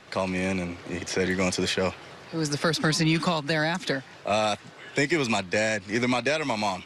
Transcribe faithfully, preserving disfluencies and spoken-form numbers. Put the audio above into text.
Called me in, and he said, you're going to the show. Who was the first person you called thereafter? Uh, I think it was my dad, either my dad or my mom.